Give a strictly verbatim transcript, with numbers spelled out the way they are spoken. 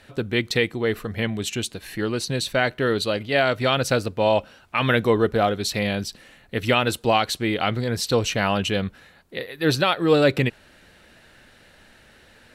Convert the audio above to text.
The big takeaway from him was just the fearlessness factor. It was like, yeah, if Giannis has the ball, I'm going to go rip it out of his hands. If Giannis blocks me, I'm going to still challenge him. There's not really like an